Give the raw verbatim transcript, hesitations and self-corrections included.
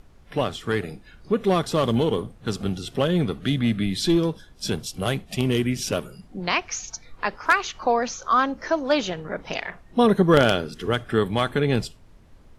Plus rating. Whitlock's Automotive has been displaying the B B B seal since nineteen eighty-seven. Next, a crash course on collision repair. Monica Braz, Director of Marketing and